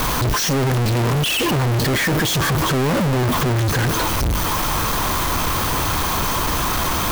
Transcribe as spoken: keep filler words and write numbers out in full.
Observen, llavors, la mateixa que s'efectua en l'actualitat.